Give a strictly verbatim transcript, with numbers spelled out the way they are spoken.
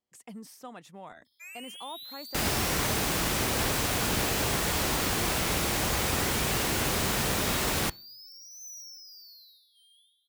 and so much more. And it's all priced at...